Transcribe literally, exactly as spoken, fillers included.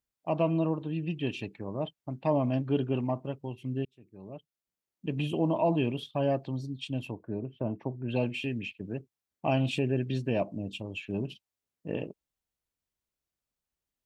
Adamlar orada bir video çekiyorlar. Hani tamamen gır gır matrak olsun diye çekiyorlar. Ve biz onu alıyoruz, hayatımızın içine sokuyoruz. Yani çok güzel bir şeymiş gibi. Aynı şeyleri biz de yapmaya çalışıyoruz. E,